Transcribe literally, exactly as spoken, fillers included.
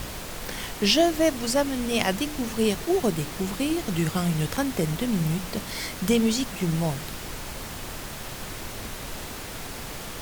Je vais vous amener à découvrir ou redécouvrir, durant une trentaine de minutes, des musiques du monde.